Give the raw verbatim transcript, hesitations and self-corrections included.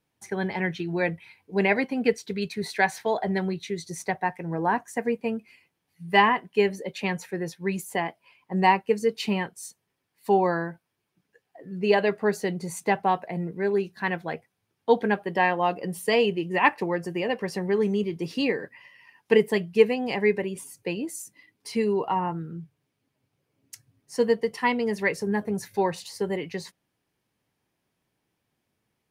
masculine energy, when when everything gets to be too stressful and then we choose to step back and relax everything, that gives a chance for this reset, and that gives a chance for the other person to step up and really kind of like open up the dialogue and say the exact words that the other person really needed to hear. But it's like giving everybody space to um so that the timing is right, so nothing's forced, so that it just